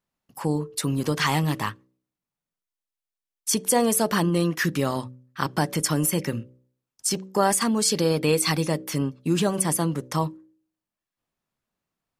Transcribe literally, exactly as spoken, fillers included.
고 종류도 다양하다. 직장에서 받는 급여, 아파트 전세금, 집과 사무실의 내 자리 같은 유형 자산부터